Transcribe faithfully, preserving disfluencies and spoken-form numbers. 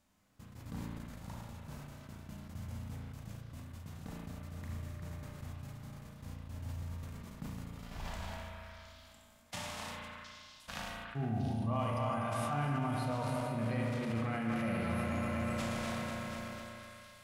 Ooh, right, I have found myself in a bit in the ground cave.